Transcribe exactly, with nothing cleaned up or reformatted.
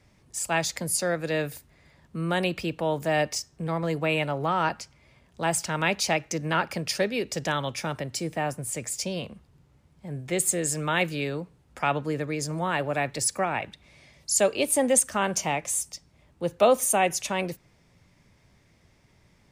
slash conservative money people that normally weigh in a lot, last time I checked, did not contribute to Donald Trump in two thousand sixteen. And this is, in my view, probably the reason why, what I've described. So it's in this context, with both sides trying to